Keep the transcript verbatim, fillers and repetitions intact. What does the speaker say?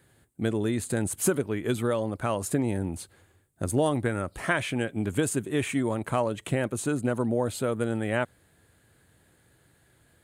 Middle East, and specifically Israel and the Palestinians, has long been a passionate and divisive issue on college campuses, never more so than in the aftermath.